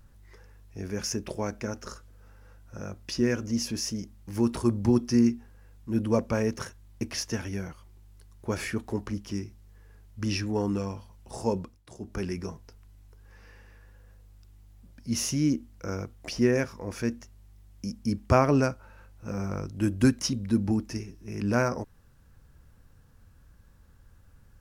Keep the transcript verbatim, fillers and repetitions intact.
Et versets trois à quatre, euh, Pierre dit ceci, « Votre beauté ne doit pas être extérieure, coiffure compliquée, bijoux en or, robe trop élégante. » Ici, euh, Pierre, en fait, il, il parle euh, de deux types de beauté. Et là,